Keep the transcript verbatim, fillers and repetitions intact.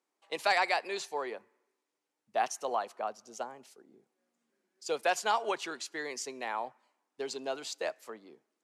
In fact, I got news for you. That's the life God's designed for you. So if that's not what you're experiencing now, there's another step for you.